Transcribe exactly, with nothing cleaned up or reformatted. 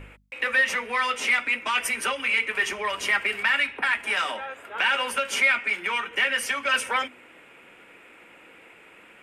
Division World Champion, boxing's only eight Division World Champion, Manny Pacquiao battles the champion, Yordenis Ugas from